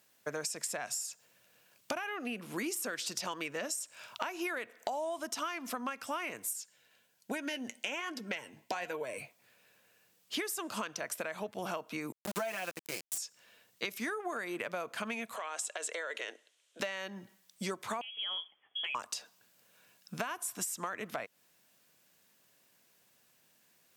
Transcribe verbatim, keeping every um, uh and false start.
for their success. But I don't need research to tell me this. I hear it all the time from my clients. Women and men, by the way. Here's some context that I hope will help you right out of the gates. If you're worried about coming across as arrogant, then you're probably not. That's the smart advice.